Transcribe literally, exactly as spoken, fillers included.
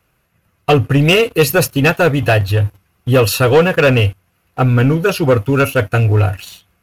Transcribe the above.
El primer és destinat a habitatge i el segon a graner, amb menudes obertures rectangulars.